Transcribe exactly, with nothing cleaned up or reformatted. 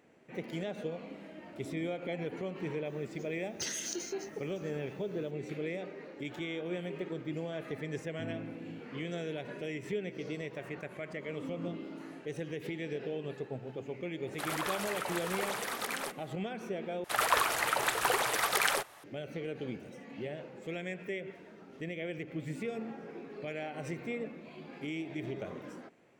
Este esquinazo que se dio acá en el frontis de la municipalidad, perdón, en el hall de la municipalidad, y que obviamente continúa este fin de semana. Y una de las tradiciones que tiene esta fiesta patrias acá en Osorno es el desfile de todos nuestros conjuntos folclóricos. Así que invitamos a la ciudadanía a sumarse a cada uno. Van a ser gratuitas, ¿ya? Solamente tiene que haber disposición para asistir y disfrutarlas.